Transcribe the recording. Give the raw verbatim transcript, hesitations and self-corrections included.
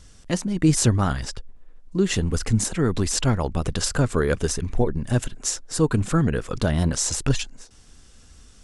As may be surmised, Lucian was considerably startled by the discovery of this important evidence, so confirmative of Diana's suspicions.